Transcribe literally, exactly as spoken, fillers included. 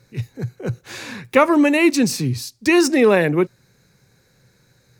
Government agencies, Disneyland would...